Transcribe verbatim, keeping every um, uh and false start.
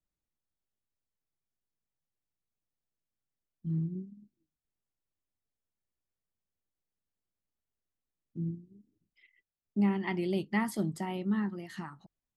อืมอืมงานอดิเรกน่าสนใจมากเลยค่ะ